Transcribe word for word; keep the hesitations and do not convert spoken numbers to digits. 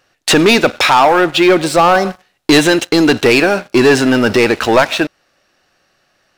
To me, the power of geodesign isn't in the data. It isn't in the data collection.